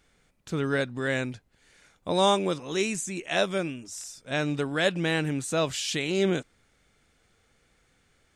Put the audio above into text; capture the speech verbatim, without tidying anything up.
to the Red Brand, along with Lacey Evans and the Red Man himself, Sheamus.